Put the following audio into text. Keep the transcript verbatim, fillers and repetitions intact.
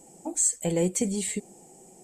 Elle a été diffusée